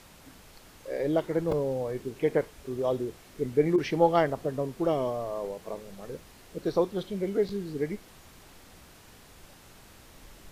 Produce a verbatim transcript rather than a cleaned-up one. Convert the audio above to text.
ಎಲ್ಲ ಕಡೆನೂ it will cater to all the Bengaluru Shivamogga and up and down ಕೂಡ ಪ್ರಾರಂಭ ಮಾಡಿದೆ. ಮತ್ತು south western railways is ready.